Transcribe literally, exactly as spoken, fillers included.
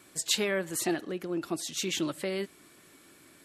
As Chair of the Senate Legal and Constitutional Affairs,